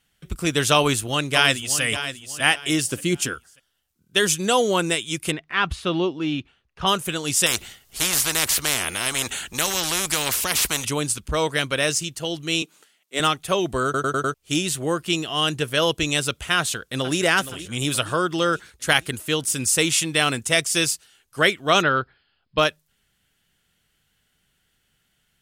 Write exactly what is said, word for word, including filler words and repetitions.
Typically, there's always one guy that you say, that is the future. There's no one that you can absolutely confidently say, he's the next man. I mean, Noah Lugo, a freshman, joins the program, but as he told me in October, he's working on developing as a passer, an elite athlete. I mean, he was a hurdler, track and field sensation down in Texas, great runner, but